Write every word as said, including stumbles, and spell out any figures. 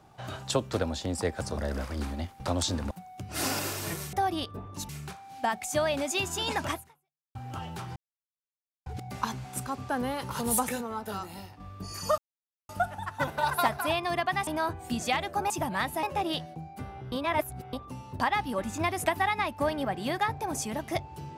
ちょっとでも新生活をもらえればいいよね。楽しんでもストーリー爆笑 エヌジー シーンの数暑かったね、このバスの中で撮影の裏話のビジュアルコメディが満載たりいいならずパラビオリジナル「すかさらない恋には理由があって」も収録。